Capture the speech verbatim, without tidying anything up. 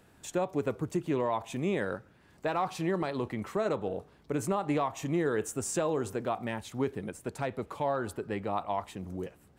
up with a particular auctioneer, that auctioneer might look incredible, but it's not the auctioneer, it's the sellers that got matched with him. It's the type of cars that they got auctioned with.